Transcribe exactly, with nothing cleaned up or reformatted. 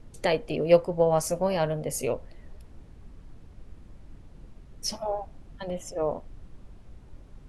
きたいっていう欲望はすごいあるんですよ。そうなんですよ。